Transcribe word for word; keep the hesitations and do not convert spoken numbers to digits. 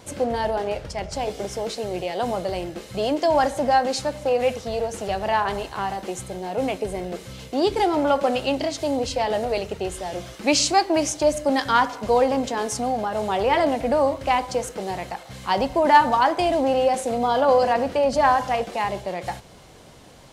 చేసుకున్నారు అనే చర్చ ఇప్పుడు సోషల్ మీడియాలో మొదలైంది. దీంతో వరుసగా విశ్వక్ ఫేవరెట్ హీరోస్ ఎవరా అని ఆరా తీస్తున్నారు నెటిజన్లు. ఈ క్రమంలో కొన్ని ఇంట్రెస్టింగ్ విషయాలను వెలికి తీశారు. విశ్వక్ మిస్ చేసుకున్న ఆ గోల్డెన్ ఛాన్స్ ను మరో మలయాళ నటుడు క్యాచ్ చేసుకున్నారట. అది కూడా వాల్తేరు వీరయ్య సినిమాలో రవితేజ టైప్ క్యారెక్టర్ అట.